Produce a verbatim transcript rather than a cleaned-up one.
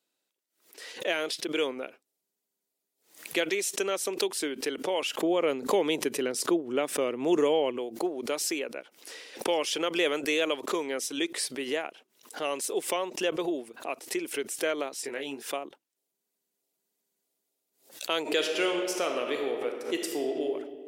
Ernst Brunner. Gardisterna som togs ut till parskåren kom inte till en skola för moral och goda seder. Parserna blev en del av kungens lyxbegär, hans ofantliga behov att tillfredsställa sina infall. Ankarström stannade vid hovet i två år.